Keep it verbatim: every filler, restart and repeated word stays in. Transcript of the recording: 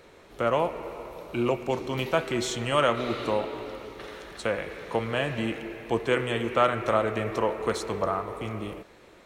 Però l'opportunità che il Signore ha avuto, cioè con me, di potermi aiutare a entrare dentro questo brano, quindi